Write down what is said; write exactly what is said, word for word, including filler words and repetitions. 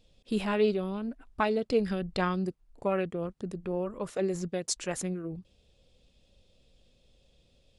He hurried on, piloting her down the corridor to the door of Elizabeth's dressing room.